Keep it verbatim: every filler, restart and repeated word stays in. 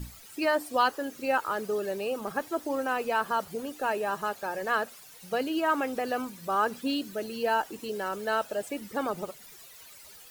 स्य स्वातन्त्र्य आन्दोलने महत्त्वपूर्णायाः भूमिकायाः कारणात् बलिया मण्डलं बाघी बलिया इति नाम्ना प्रसिद्धम् अभवत्।